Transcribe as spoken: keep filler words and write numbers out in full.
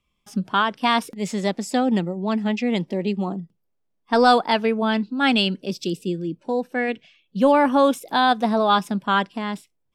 Some podcast. This is episode number one hundred thirty-one. Hello, everyone. My name is J C Lee Pulford, your host of the Hello Awesome podcast.